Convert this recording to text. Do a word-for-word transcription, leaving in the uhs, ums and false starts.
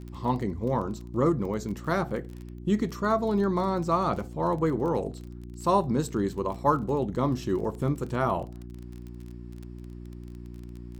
honking horns, road noise, and traffic, you could travel in your mind's eye to faraway worlds, solve mysteries with a hard-boiled gumshoe or femme fatale,